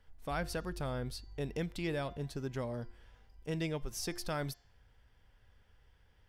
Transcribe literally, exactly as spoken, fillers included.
five separate times and empty it out into the jar, ending up with six times.